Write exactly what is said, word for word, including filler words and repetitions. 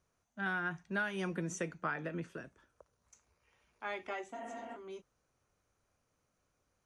Uh, now I am going to say goodbye. Let me flip. All right, guys, that's it for me.